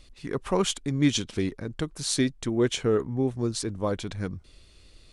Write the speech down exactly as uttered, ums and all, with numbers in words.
He approached immediately and took the seat to which her movements invited him.